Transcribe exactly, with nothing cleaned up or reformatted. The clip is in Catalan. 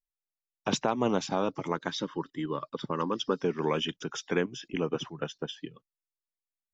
Està amenaçada per la caça furtiva, els fenòmens meteorològics extrems i la desforestació.